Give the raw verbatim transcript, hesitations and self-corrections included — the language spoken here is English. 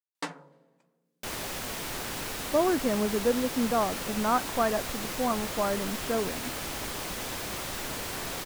Fullerton was a good-looking dog, if not quite up to the form required in the show ring.